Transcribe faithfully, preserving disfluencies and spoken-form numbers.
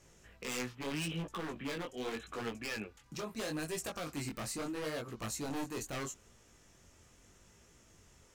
¿Es de origen colombiano o es colombiano? John P., además de esta participación de agrupaciones de Estados